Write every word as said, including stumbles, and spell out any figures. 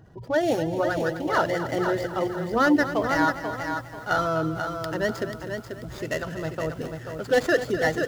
playing while I'm working out, and, and there's a wonderful app. Um, I meant to, I meant to, shoot, I don't have my phone with me. I was going to show it to you guys.